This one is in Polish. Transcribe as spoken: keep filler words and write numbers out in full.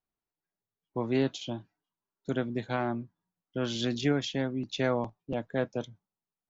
"Powietrze, które wdychałem, rozrzedziło się i cięło, jak eter."